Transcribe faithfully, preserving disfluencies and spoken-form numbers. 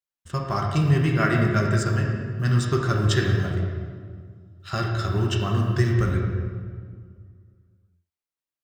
वह पार्किंग में भी गाड़ी निकालते समय मैंने उस पर खरोंचे लगवा ली। हर खरोंच मानो दिल पर लगी।